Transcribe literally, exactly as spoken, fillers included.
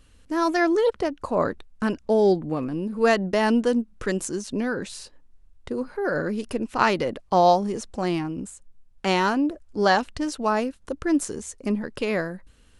Now there lived at court an old woman who had been the prince's nurse. To her he confided all his plans, and left his wife the princess in her care.